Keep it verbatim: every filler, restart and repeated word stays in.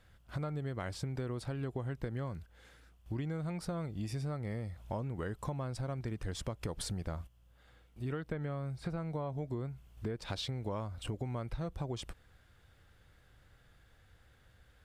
하나님의 말씀대로 살려고 할 때면 우리는 항상 이 세상에 언웰컴한 사람들이 될 수밖에 없습니다. 이럴 때면 세상과 혹은 내 자신과 조금만 타협하고 싶